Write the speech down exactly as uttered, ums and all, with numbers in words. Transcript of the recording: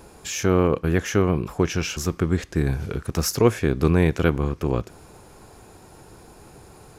що якщо хочеш запобігти катастрофі, до неї треба готувати.